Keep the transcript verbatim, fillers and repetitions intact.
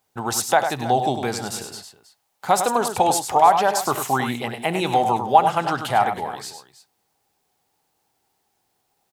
and respected local businesses. Customers post projects for free in any of over one hundred categories.